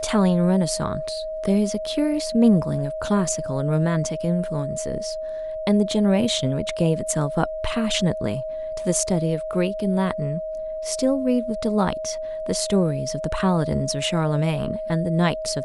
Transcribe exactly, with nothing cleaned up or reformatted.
Italian Renaissance, there is a curious mingling of classical and romantic influences, and the generation which gave itself up passionately to the study of Greek and Latin still read with delight the stories of the paladins of Charlemagne and the knights of